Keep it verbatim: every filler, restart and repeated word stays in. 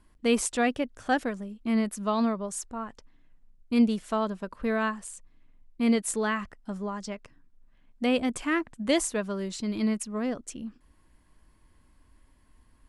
They strike it cleverly in its vulnerable spot, in default of a cuirass, in its lack of logic. They attacked this revolution in its royalty.